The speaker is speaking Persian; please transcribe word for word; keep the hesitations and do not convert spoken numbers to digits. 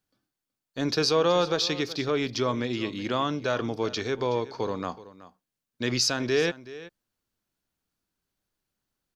انتظارات و شگفتی‌های جامعه ایران در مواجهه با کرونا. نویسنده